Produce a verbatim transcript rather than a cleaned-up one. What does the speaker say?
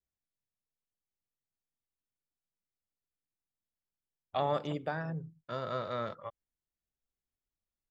哦，一半，嗯嗯嗯，